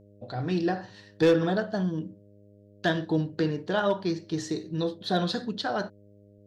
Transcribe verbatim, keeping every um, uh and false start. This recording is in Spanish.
Camila, pero no era tan, tan compenetrado que, que se, no, o sea, no se escuchaba